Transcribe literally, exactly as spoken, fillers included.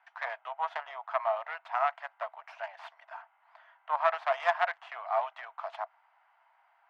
북해 노보셀리우카 마을을 장악했다고 주장했습니다. 또 하루 사이에 하르키우, 아우디우카, 자...